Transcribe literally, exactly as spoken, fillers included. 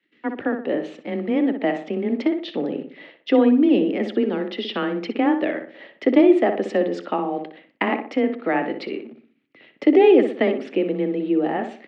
our purpose and manifesting intentionally. Join me as we learn to shine together. Today's episode is called Active Gratitude. Today is Thanksgiving in the U S